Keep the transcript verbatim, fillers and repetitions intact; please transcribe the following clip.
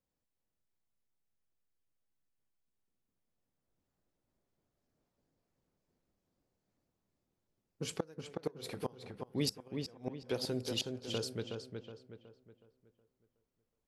Je suis pas d'accord, je suis pas d'accord, parce que, enfin, parce que, enfin, oui, c'est- oui, c'est bon, oui, personne qui chasse, mettre, chasse, mettre, chasse, mettre, chasse, mettre, chasse, mettre, chasse, mettre, chasse, mettre,